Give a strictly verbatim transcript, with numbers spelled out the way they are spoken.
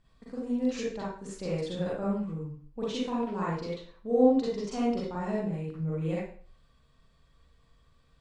Nicolina tripped up the stairs to her own room, which she found lighted, warmed and attended by her maid Maria.